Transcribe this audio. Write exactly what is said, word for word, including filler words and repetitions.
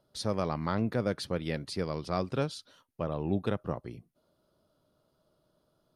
de la manca d'experiència dels altres per al lucre propi.